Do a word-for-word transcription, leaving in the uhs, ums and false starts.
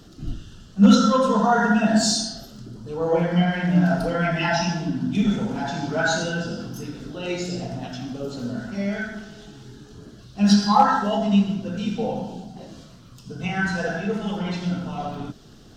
And those girls were hard to miss. They were wearing, uh, wearing matching, beautiful matching dresses, complete with lace. They had matching bows in their hair. And as part of welcoming the people, the parents had a beautiful arrangement of flowers